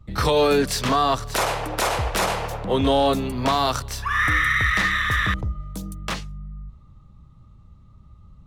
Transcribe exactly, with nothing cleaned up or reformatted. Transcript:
Colt macht und Norden macht.